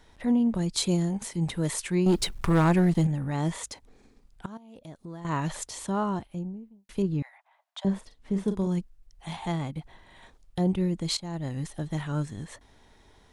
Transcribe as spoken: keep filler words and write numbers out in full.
Turning by chance into a street broader than the rest, I at last saw a moving figure just visible ahead under the shadows of the houses.